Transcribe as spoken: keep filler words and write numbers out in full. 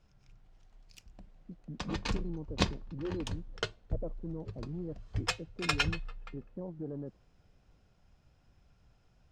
Issue d'expérimentations biologiques appartenant à l'université estonienne des sciences de la nature.